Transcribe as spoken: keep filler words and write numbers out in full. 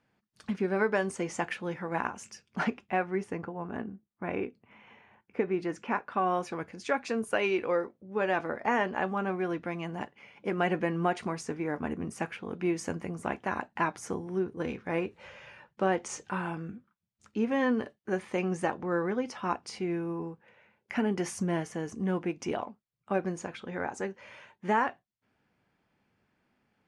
if you've ever been, say, sexually harassed, like every single woman, right? It could be just cat calls from a construction site or whatever. And I want to really bring in that it might have been much more severe. It might have been sexual abuse and things like that. Absolutely, right? But um, even the things that we're really taught to kind of dismiss as no big deal. Oh, I've been sexually harassed. Like, that